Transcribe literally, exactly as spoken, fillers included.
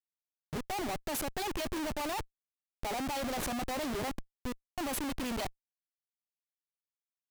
மொத்த சொத்தையும் கேட்பீங்க போல. கலந்தாய்வுல சொன்னதோட இரண்டு வசூலிக்கிறீங்க.